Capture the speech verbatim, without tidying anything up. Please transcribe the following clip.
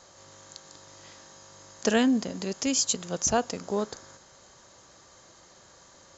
тренды две тысячи двадцатый год